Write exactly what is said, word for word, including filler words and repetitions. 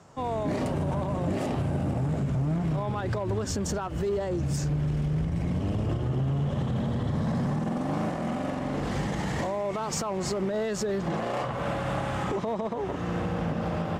Oh, oh my God, listen to that V eight. Oh, that sounds amazing. Oh.